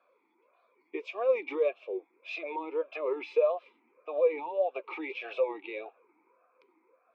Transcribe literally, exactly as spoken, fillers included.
It's really dreadful, she muttered to herself, the way all the creatures argue.